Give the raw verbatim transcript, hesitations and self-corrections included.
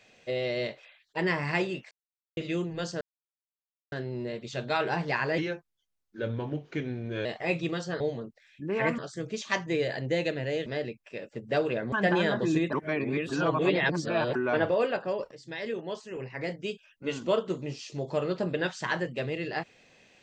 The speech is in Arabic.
آآ أنا هاهيّج مليون مثلًا بيشجعوا الأهلي عليّا، لمّا ممكن آجي مثلًا عمومًا ليه يا حاجات عم؟ أصل ما فيش حد أندية جماهيرية الزمالك في الدوري عمو أنت تانية عندك بسيطة ويرسي اللي سمبوني عكس امبارح ما أنا كلها. باقول لك أهو إسماعيلي ومصري والحاجات دي مش إمم. برضه مش مقارنةً بنفس عدد جماهير الأهلي.